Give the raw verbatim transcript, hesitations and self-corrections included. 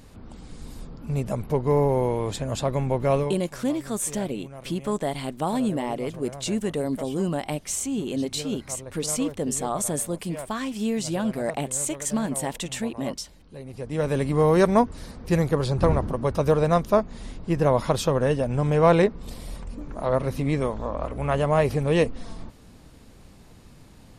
ni tampoco se nos ha convocado. In a clinical study, people that had volume added with Juvederm Voluma X C in the cheeks perceived themselves as looking five years younger at six months after treatment. La iniciativa del equipo de gobierno tienen que presentar unas propuestas de ordenanza y trabajar sobre ellas. No me vale haber recibido alguna llamada diciendo, oye,